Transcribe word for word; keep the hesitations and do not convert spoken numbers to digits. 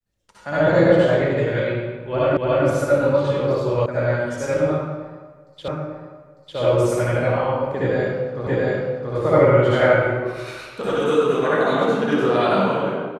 انا بحب الحاجات دي حبيبي، وانا وانا مستني ماتش الاسبوع انا في السينما. ان شاء الله السنه الجايه مع بعض كده، كنت بتفرج المشاعر دي. طب انت بتتفرج على الماتش ده على القهوة ولا ايه؟